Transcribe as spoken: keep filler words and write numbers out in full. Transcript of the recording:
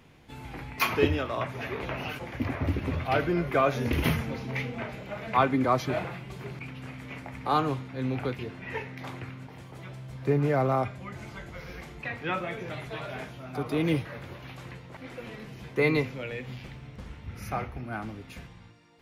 Daniel Albin Gashi. Albin Gashi. Arno El Mukati. Deni Allah. Ja, danke. Totini. Deni. Sarko Mujanović.